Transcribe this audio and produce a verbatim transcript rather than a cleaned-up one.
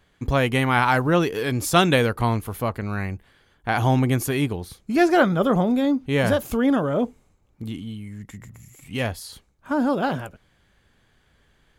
and play a game. I, I really and Sunday they're calling for fucking rain at home against the Eagles. You guys got another home game? Yeah. Is that three in a row? Y- y- yes. How the hell did that happen?